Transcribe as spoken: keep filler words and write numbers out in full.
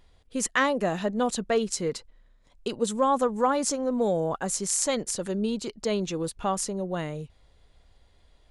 His anger had not abated. It was rather rising the more as his sense of immediate danger was passing away.